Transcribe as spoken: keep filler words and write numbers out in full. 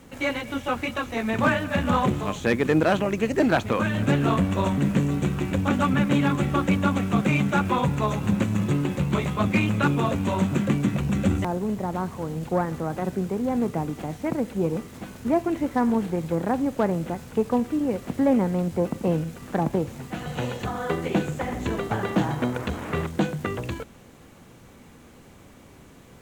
Tiene tus ojitos que me vuelven loco. No sé qué tendrás, Loli, ¿qué tendrás tú? Me vuelve loco. Cuando me mira muy poquito, muy poquito a poco. Muy poquito a poco. Algún trabajo en cuanto a carpintería metálica se refiere, le aconsejamos desde Radio cuarenta que confíe plenamente en Frapesa.